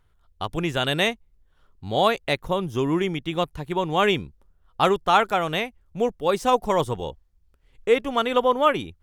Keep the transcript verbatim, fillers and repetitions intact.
আপুনি জানেনে মই এখন জৰুৰী মিটিঙত থাকিব নোৱাৰিম আৰু তাৰ কাৰণে মোৰ পইচাও খৰচ হ'ব? এইটো মানি ল'ব নোৱাৰি।